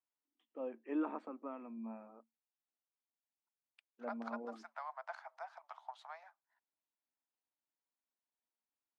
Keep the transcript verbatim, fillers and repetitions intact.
طيب إيه اللي حصل بقى لمّا خَد لمّا خَد هو نفس الدوامة، دخل دخل بالخمسمية